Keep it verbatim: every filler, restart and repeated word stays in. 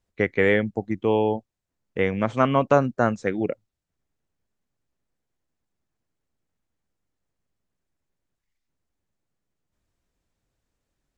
que quede un poquito en una zona no tan, tan segura.